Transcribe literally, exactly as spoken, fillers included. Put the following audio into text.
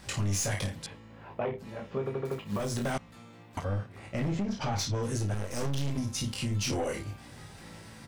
twenty-second. Like Netflix buzzed about Anything is Possible is about L G B T Q joy.